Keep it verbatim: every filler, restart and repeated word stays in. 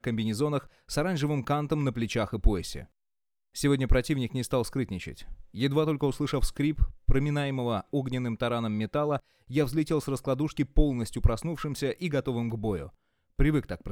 комбинезонах с оранжевым кантом на плечах и поясе. Сегодня противник не стал скрытничать. Едва только услышав скрип, проминаемого огненным тараном металла, я взлетел с раскладушки полностью проснувшимся и готовым к бою. Привык так